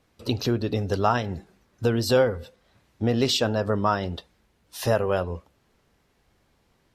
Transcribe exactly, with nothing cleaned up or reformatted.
Not included in the line, the reserve, militia never mind, farewell.